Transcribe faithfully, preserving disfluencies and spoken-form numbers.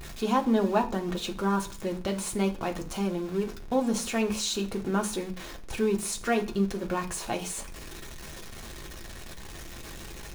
She had no weapon, but she grasped the dead snake by the tail, and with all the strength she could muster threw it straight into the black's face.